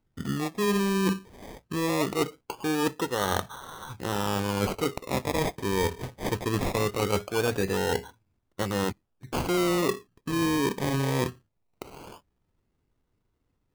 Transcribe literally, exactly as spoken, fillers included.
僕の学校とか、あの、一つ新しく設立された学校だけど、あの、そういう、あの、